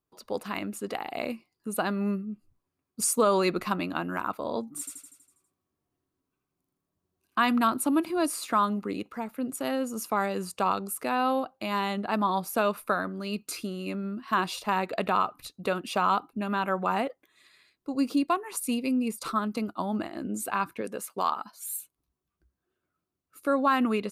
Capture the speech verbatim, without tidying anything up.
multiple times a day because I'm slowly becoming unraveled. I'm not someone who has strong breed preferences as far as dogs go, and I'm also firmly team hashtag adopt, don't shop, no matter what. But we keep on receiving these taunting omens after this loss. For one, we